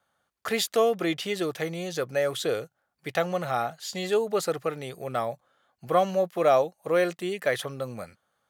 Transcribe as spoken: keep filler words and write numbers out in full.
ख्रीष्ट ब्रैथि जौथाइनि जोबनायावसो बिथांमोनहा स्निजौ बोसोरफोरनि उनाव ब्रह्मपुरआव रयेल्टी गायसनदोंमोन।